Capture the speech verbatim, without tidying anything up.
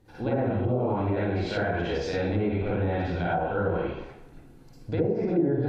land a blow on the enemy strategists and maybe put an end to the battle early. Basically, you're